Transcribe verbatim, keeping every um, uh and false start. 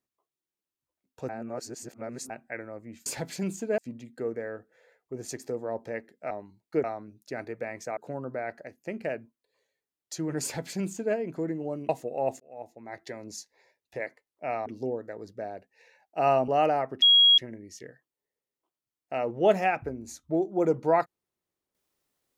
analysis, if I'm missing that. I don't know if you exceptions to that. If you do go there with a sixth overall pick, um, good. Um, Deonte Banks out cornerback, I think had two interceptions today, including one awful, awful, awful Mac Jones pick. Uh, Lord, that was bad. Um, a lot of opportunities here. Uh, what happens? What would a Brock